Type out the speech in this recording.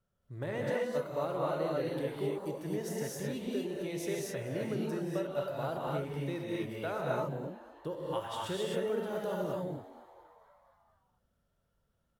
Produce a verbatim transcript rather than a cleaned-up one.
मैं जब अखबार वाले लड़के को इतने सटीक तरीके से पहली मंजिल पर अखबार फेंकते देखता हूँ तो आश्चर्य में पड़ जाता हूँ।